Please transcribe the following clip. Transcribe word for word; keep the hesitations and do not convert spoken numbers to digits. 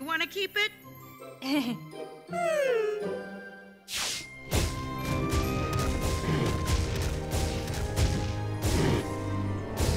You want to keep it?